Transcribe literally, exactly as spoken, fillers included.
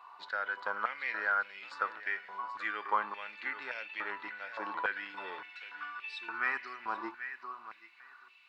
Star रचना मेरे यहाँ ने इस हफ्ते ज़ीरो पॉइंट वन की टी आर पी रेटिंग हासिल करी है। सुमेद और मलिक